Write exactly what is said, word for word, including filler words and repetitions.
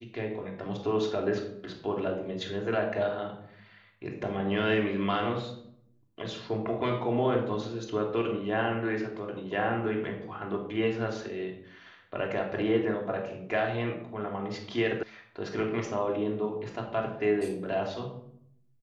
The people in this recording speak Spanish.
y conectamos todos los cables, pues por las dimensiones de la caja y el tamaño de mis manos, eso fue un poco incómodo, entonces estuve atornillando y desatornillando y empujando piezas eh, para que aprieten o para que encajen con la mano izquierda. Entonces creo que me está doliendo esta parte del brazo